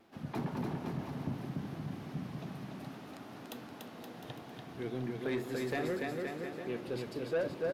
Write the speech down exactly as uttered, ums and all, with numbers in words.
So is this standard? You have tested that?